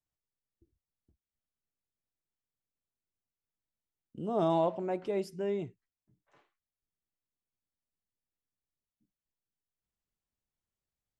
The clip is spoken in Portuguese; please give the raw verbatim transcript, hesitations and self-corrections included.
Não, ó, como é que é isso daí?